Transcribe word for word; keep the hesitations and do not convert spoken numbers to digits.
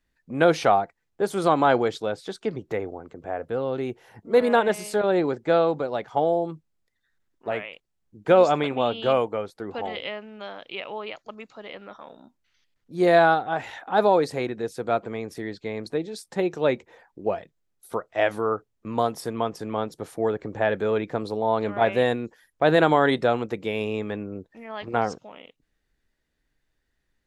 No shock. This was on my wish list. Just give me day one compatibility. Maybe right. not necessarily with Go, but like home. Like right. Go, Just I mean, well, Go goes through put home. Put it in the, yeah, well, yeah, let me put it in the home. Yeah, I, I've always hated this about the main series games. They just take like, what, forever, months and months and months before the compatibility comes along. And right. by then, by then I'm already done with the game. And, and you're like, what's the point?